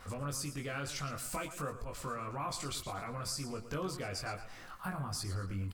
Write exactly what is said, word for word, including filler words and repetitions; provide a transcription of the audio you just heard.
If I want to see the guys trying to fight for a for a roster spot, I want to see what those guys have. I don't want to see her being